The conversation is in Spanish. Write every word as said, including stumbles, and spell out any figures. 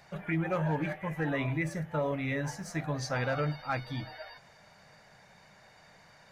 Los primeros obispos de la Iglesia estadounidense se consagraron aquí.